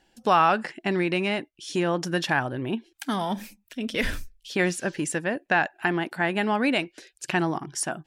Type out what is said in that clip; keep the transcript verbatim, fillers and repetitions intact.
blog and reading it healed the child in me. Oh, thank you. Here's a piece of it that I might cry again while reading. It's kind of long, so